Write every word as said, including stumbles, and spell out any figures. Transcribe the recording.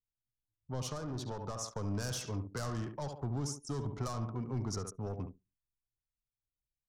Wahrscheinlich war das von Nash und Berry auch bewusst so geplant und umgesetzt worden.